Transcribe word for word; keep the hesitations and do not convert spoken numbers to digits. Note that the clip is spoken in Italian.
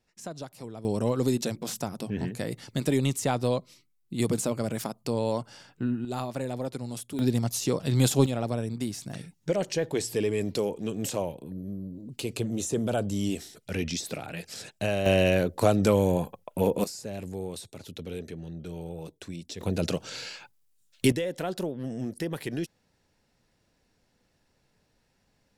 sa già che è un lavoro, lo vedi già impostato, mm-hmm. ok? Mentre io ho iniziato, io pensavo che avrei fatto, avrei lavorato in uno studio di animazione, il mio sogno era lavorare in Disney. Però c'è questo elemento, non so, che, che mi sembra di registrare, eh, quando osservo soprattutto per esempio mondo Twitch e quant'altro, ed è tra l'altro un, un tema che noi